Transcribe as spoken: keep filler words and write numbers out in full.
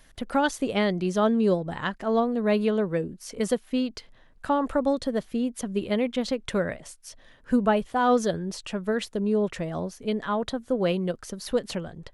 To cross the Andes on muleback along the regular routes is a feat comparable to the feats of the energetic tourists who by thousands traverse the mule trails in out-of-the-way nooks of Switzerland.